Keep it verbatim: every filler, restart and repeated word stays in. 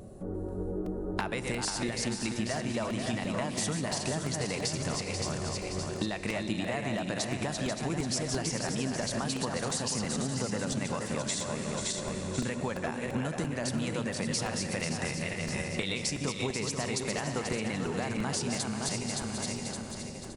A veces, la simplicidad y la originalidad son las claves del éxito. La creatividad y la perspicacia pueden ser las herramientas más poderosas en el mundo de los negocios. Recuerda, no tengas miedo de pensar diferente. El éxito puede estar esperándote en el lugar más inesperado.